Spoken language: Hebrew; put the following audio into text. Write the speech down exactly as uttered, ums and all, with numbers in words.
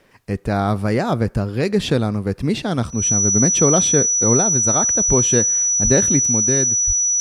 את ההוויה ואת הרגע שלנו ואת מי שאנחנו שם, ובאמת שעולה שעולה וזרקת פה שהדרך להתמודד